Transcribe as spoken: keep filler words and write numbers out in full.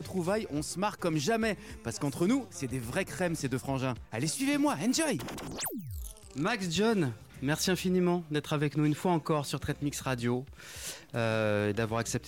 trouvailles, on se marre comme jamais. Parce qu'entre nous, c'est des vrais crèmes ces deux frangins. Allez, suivez-moi, enjoy! Max John, merci infiniment d'être avec nous une fois encore sur Trade Mix Radio, euh, d'avoir accepté